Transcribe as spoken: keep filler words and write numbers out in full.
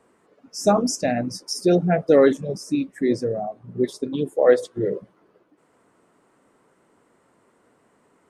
Some stands still have the original seed trees around which the new forest grew.